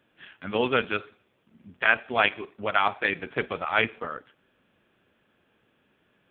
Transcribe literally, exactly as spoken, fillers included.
And those are just, that's like what I'll say the tip of the iceberg.